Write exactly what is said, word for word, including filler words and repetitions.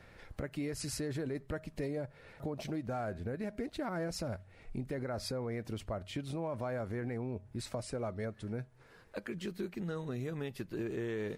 para que esse seja eleito, para que tenha continuidade, né? De repente há essa integração entre os partidos, não vai haver nenhum esfacelamento, né? Acredito eu que não, realmente é,